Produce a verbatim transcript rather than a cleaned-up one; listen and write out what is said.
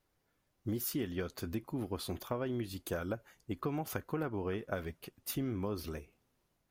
Missy Elliott découvre son travail musical et commence à collaborer avec Tim Mosley.